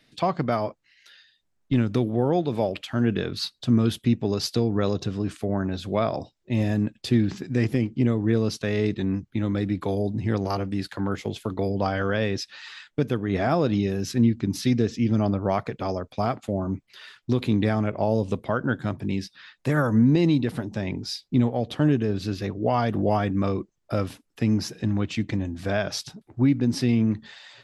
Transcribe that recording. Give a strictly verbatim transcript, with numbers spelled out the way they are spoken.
talk about, you know, the world of alternatives to most people is still relatively foreign as well. And to, th- they think, you know, real estate and, you know, maybe gold, and hear a lot of these commercials for gold I R As. But the reality is, and you can see this even on the Rocket Dollar platform, looking down at all of the partner companies, there are many different things. You know, alternatives is a wide, wide moat of things in which you can invest. We've been seeing